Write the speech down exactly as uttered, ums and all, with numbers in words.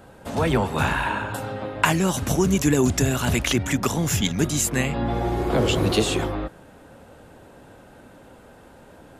Voyons voir. Alors prenez de la hauteur avec les plus grands films Disney. Ah, j'en étais sûr.